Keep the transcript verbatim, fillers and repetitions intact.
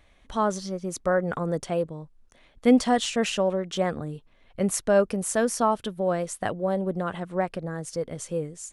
deposited his burden on the table, then touched her shoulder gently, and spoke in so soft a voice that one would not have recognized it as his.